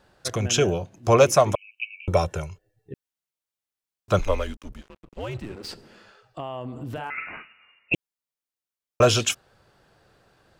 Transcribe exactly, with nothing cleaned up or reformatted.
skończyło, polecam wam debatę. Ten ma na YouTubie. Ale rzecz